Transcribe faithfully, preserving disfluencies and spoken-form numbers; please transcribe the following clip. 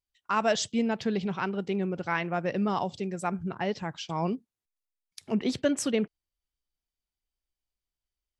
Aber es spielen natürlich noch andere Dinge mit rein, weil wir immer auf den gesamten Alltag schauen. Und ich bin zu dem